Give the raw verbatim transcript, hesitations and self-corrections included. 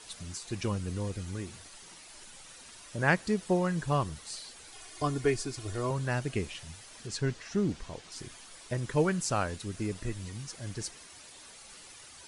to join the Northern League. An active foreign commerce, on the basis of her own navigation, is her true policy, and coincides with the opinions and dis